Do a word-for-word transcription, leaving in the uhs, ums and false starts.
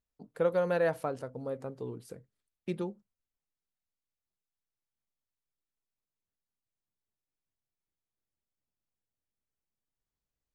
Creo que no me haría falta como de tanto dulce. ¿Y tú?